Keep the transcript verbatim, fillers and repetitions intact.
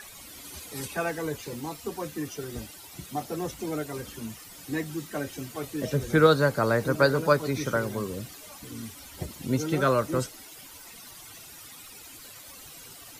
সারা collection মাত্র পঁয়ত্রিশশো টাকা, মাত্র নষ্ট করা কালেকশন, নেকবুট কালেকশন পঁয়ত্রিশশো। এটা ফিরোজা কালার, এটার প্রাইস পঁয়ত্রিশশো টাকা পড়বে। মিষ্টি কালারটা